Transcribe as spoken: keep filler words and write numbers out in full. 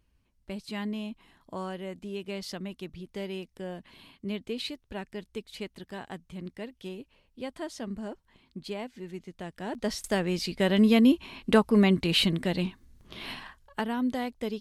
पहचानें और दिए गए समय के भीतर एक निर्देशित प्राकृतिक क्षेत्र का अध्ययन करके यथासंभव जैव विविधता का दस्तावेजीकरण यानी डॉक्यूमेंटेशन करें। आरामदायक तरीके